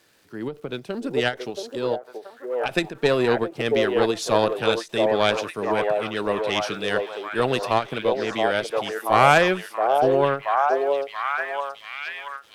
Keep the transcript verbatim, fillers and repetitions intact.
agree with, but in terms of the actual skill, I think that Bailey Ober can be a really solid kind of stabilizer for whip in your rotation there. You're only talking about maybe your S P five, four,